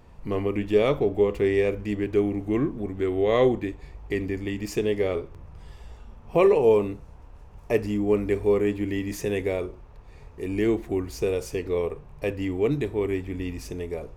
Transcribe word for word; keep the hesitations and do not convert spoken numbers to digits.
Mamadou Dia ko goto e ardiɓe dawrugol ɓurɓe wawde e nder leydi Sénégal. Hol on adi wonde hoorejo leydi Sénégal e Léopold Sédar Senghor adi wonde hoorejo leydi Sénégal.